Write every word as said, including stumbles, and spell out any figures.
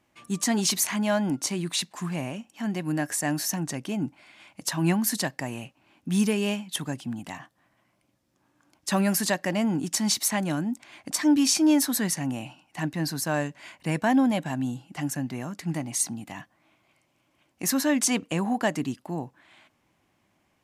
이천이십사 년 제육십구 회 현대문학상 수상작인 정영수 작가의 미래의 조각입니다. 정영수 작가는 이천십사 년 창비 신인소설상에 단편소설 레바논의 밤이 당선되어 등단했습니다. 소설집 애호가들이 있고